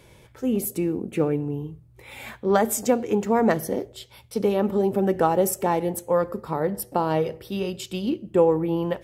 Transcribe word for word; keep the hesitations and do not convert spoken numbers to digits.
Please do join me. Let's jump into our message. Today I'm pulling from the Goddess Guidance Oracle cards by P H D Doreen